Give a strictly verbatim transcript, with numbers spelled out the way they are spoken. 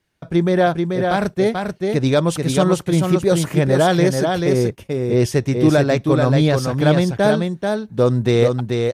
Primera, primera parte, parte que digamos que, que, digamos son, los que son los principios generales, generales que, que eh, se titula, se la, titula economía la economía sacramental, sacramental donde, donde